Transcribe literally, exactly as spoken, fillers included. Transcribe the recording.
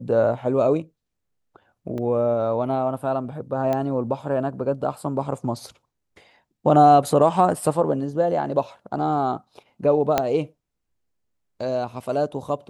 ده حلوة قوي. و... وانا وانا فعلا بحبها يعني، والبحر هناك بجد احسن بحر في مصر. وانا بصراحة السفر بالنسبة لي يعني بحر، انا جو بقى ايه، آه، حفلات وخبط